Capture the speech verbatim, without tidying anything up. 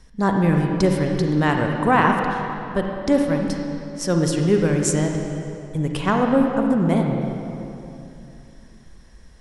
Not merely different in the matter of graft, but different, so Mister Newberry said, in the caliber of the men.